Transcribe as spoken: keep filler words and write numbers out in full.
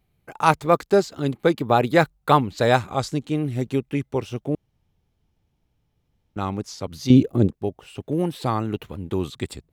اتھ وقتس أنٛدۍ پٔکۍ واریاہ کم سیاح آسنہٕ کِنۍ ہیٚکِو تُہۍ پُرسکون آمٕژ سبزی أنٛدۍ پٔکۍ سکوٗن سان لُطف اندوز گٔژھِتھ۔